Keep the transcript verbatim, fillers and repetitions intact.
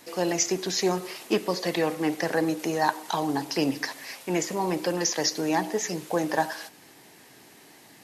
de la institución y posteriormente remitida a una clínica. En este momento nuestra estudiante se encuentra